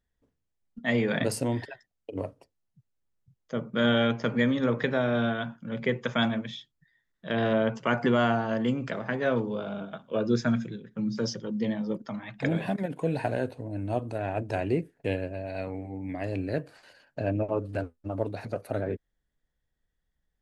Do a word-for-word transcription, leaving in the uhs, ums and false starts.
ايوه ايوه. بس ممتاز في الوقت. طب آه، طب جميل لو كده. لو كده اتفقنا يا باشا. أه تبعت لي بقى لينك او حاجه و- وادوس انا في في المسلسل والدنيا ظابطه معاك، ايه أنا رايك؟ محمل كل حلقاته النهاردة، عدى عليك آه، ومعايا اللاب. آه، نقعد، أنا برضه أحب أتفرج عليه.